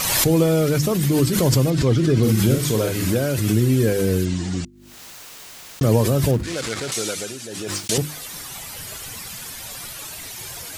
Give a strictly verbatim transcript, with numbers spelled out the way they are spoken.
Pour le restant du dossier concernant le projet d'Evolugen sur la rivière, il est euh, d'avoir rencontré la préfète de la vallée de la Gatineau.